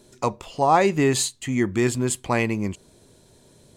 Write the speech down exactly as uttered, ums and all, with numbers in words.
Apply this to your business planning and